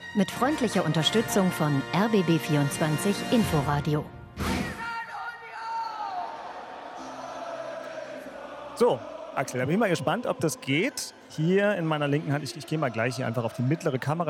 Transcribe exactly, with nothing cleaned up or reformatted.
Mit freundlicher Unterstützung von R B B vierundzwanzig Inforadio. So, Axel, da bin ich mal gespannt, ob das geht. Hier in meiner linken Hand, ich, ich gehe mal gleich hier einfach auf die mittlere Kamera.